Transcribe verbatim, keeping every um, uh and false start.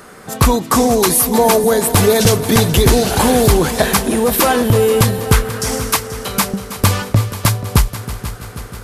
Cuckoo, small west, yellow biggie, uku. You were falling.